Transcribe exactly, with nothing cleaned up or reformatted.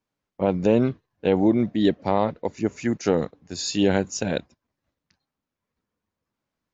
But then they wouldn't be a part of your future, the seer had said.